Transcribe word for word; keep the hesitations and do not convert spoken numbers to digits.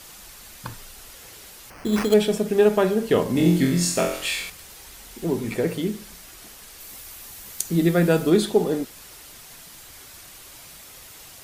E você vai achar essa primeira página aqui, ó, Make Restart. Eu vou clicar aqui. E ele vai dar dois comandos.